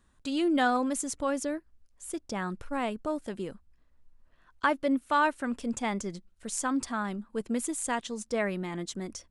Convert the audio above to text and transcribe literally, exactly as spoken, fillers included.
Do you know, Missus Poyser? Sit down, pray, both of you. I've been far from contented for some time with Missus Satchel's dairy management.